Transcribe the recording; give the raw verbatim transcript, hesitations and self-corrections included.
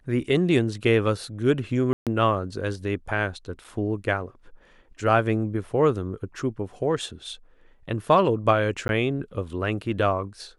The Indians gave us good-humored nods as they passed at full gallop, driving before them a troop of horses, and followed by a train of lanky dogs.